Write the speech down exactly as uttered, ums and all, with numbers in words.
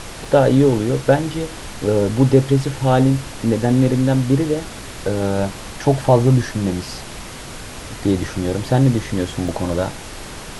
daha iyi oluyor. Bence e, bu depresif halin nedenlerinden biri de e, çok fazla düşünmemiz diye düşünüyorum. Sen ne düşünüyorsun bu konuda?